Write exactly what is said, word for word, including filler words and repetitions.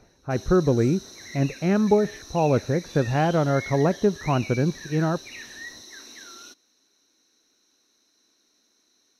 hyperbole, and ambush politics have had on our collective confidence in our